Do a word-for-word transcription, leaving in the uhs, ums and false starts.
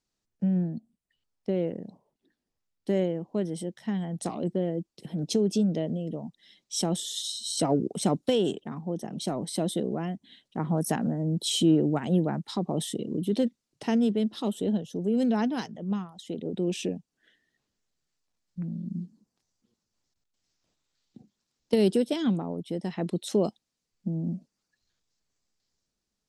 嗯，对。对，或者是看看找一个很就近的那种小小小贝，然后咱们小小水湾，然后咱们去玩一玩，泡泡水。我觉得它那边泡水很舒服，因为暖暖的嘛，水流都是。嗯，对，就这样吧，我觉得还不错。嗯。